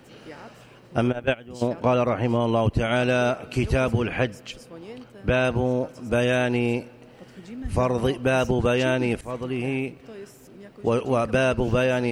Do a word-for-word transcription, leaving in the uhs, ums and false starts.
أما بعد، قال رحمه الله تعالى: كتاب الحج، باب بيان فرض باب بيان فضله وباب بيان